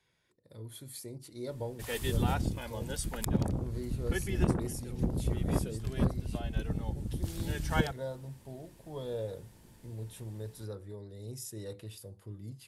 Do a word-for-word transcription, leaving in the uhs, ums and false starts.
É o suficiente e é bom. Like I did last time on this window. Could be this window. Maybe it's just the way it's designed, I don't know. O que me agrada um pouco é, em muitos momentos, a violência e a questão política.